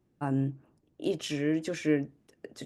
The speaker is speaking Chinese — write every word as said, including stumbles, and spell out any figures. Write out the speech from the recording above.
嗯，一直就是就